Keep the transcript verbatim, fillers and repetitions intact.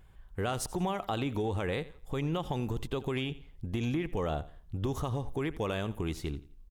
ৰাজকুমাৰ আলী গৌহাৰে সৈন্য সংগঠিত কৰি দিল্লীৰ পৰা দুঃসাহস কৰি পলায়ন কৰিছিল।